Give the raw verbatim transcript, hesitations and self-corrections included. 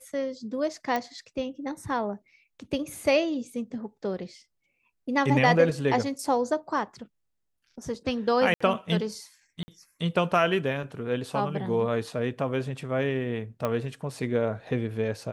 essas duas caixas que tem aqui na sala, que tem seis interruptores. E, na E nenhum verdade, deles a liga. gente só usa quatro. Ou seja, tem dois Ah, então, en- interruptores en- então tá ali dentro. Ele só não ligou. sobrando. Ah, Isso aí talvez a gente vai. Talvez a gente consiga reviver essa,